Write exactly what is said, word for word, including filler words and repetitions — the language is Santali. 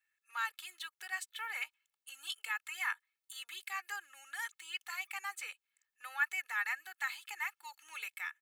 ᱢᱟᱨᱠᱤᱱ ᱡᱩᱠᱛᱚᱨᱟᱥᱴᱨᱚ ᱨᱮ ᱤᱧᱤᱡ ᱜᱟᱛᱮᱭᱟᱜ ᱤᱵᱷᱤ ᱠᱟᱨ ᱫᱚ ᱱᱩᱱᱟᱹᱜ ᱛᱷᱤᱨ ᱛᱟᱦᱮᱸ ᱠᱟᱱᱟ ᱡᱮ ᱱᱚᱣᱟᱛᱮ ᱫᱟᱬᱟᱱ ᱫᱚ ᱛᱟᱦᱮᱸ ᱠᱟᱱᱟ ᱠᱩᱠᱢᱩ ᱞᱮᱠᱟ ᱾